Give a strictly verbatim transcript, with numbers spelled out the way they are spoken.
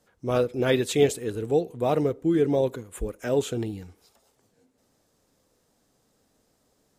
Maar na de tsjinst is er wel warme poeiermelk voor elsenien.